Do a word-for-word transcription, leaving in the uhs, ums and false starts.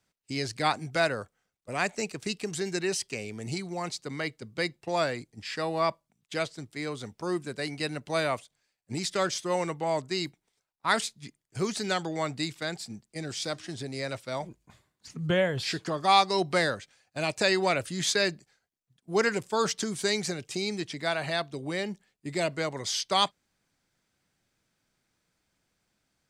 He has gotten better. But I think if he comes into this game and he wants to make the big play and show up Justin Fields and prove that they can get in the playoffs, and he starts throwing the ball deep, I was, who's the number one defense in interceptions in the N F L? It's the Bears. Chicago Bears. And I'll tell you what, if you said, what are the first two things in a team that you got to have to win? You got to be able to stop